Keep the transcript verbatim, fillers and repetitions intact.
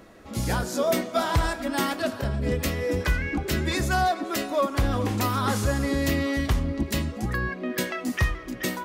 ያሶባክ ናደለም ኔ ቢዘም ኮነው ማዘኔ